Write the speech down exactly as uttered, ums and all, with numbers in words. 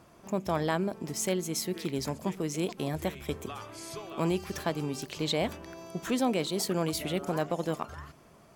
comptant l'âme de celles et ceux qui les ont composées et interprétées. On écoutera des musiques légères ou plus engagées selon les sujets qu'on abordera.